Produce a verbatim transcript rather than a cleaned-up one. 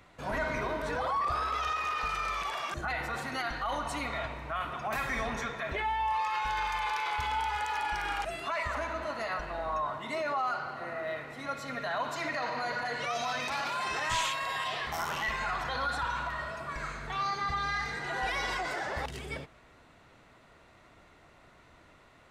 ごひゃくよんじゅうてん。はい、そしてね、青チームなんとごひゃくよんじゅってん。はい、ということで、あのリレーは、えー、黄色チーム対青チームで行いたいと思います。お疲れ様でした。